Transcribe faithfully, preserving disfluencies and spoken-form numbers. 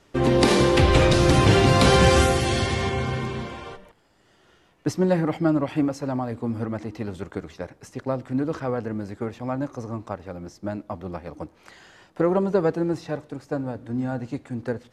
Bismillahirrahmanirrahim. Assalamu alaikum hürmetli televizyon görüşler. İstiklal Günlük haberlerimizi görüşenlerini kızgın karşılamayız. Ben Abdullah Yalqın. Programımızda vatanımız Şarkı Türkistan ve dünyadaki gün tertip